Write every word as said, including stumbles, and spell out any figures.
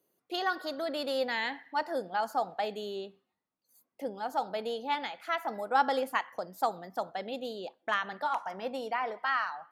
พี่ลองคิดดูดีๆนะว่าถึงเราส่งไปดีถึงเราส่งไปดีแค่ไหนถ้าสมมุติว่าบริษัทขนส่งมันส่งไปไม่ดีปลามันก็ออกไปไม่ดีได้หรือเปล่า